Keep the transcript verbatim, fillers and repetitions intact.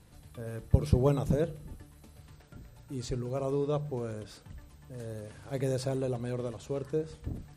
eh, por su buen hacer, y sin lugar a dudas pues eh, hay que desearle la mayor de las suertes